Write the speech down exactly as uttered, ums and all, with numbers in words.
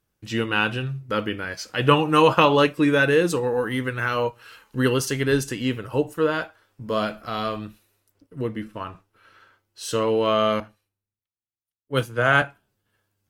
Could you imagine? That'd be nice. I don't know how likely that is, or, or even how realistic it is to even hope for that, but um, it would be fun. So uh, with that,